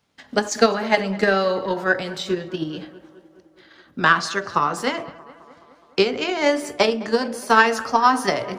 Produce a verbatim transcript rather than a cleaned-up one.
Let's go ahead and go over into the master closet. It is a good size closet.